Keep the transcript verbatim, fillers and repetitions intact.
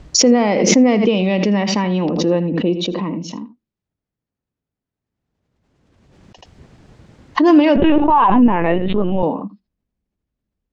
现在现在电影院正在上映，我觉得你可以去看一下。他都没有对话，他哪来的字幕？